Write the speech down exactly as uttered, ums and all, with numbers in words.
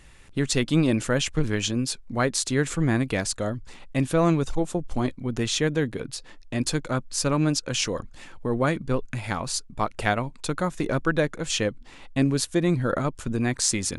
You're taking in fresh provisions. White steered for Madagascar, and fell in with Hopeful Point, where they shared their goods, and took up settlements ashore, where White built a house, bought cattle, took off the upper deck of ship, and was fitting her up for the next season.